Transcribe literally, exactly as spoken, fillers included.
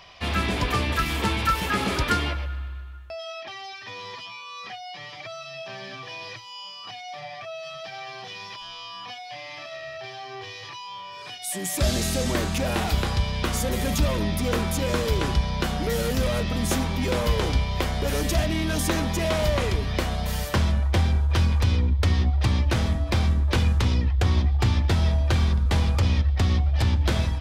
Susana está mueca, se le cayó un diente. Me dolió al principio, pero ya ni lo sentí.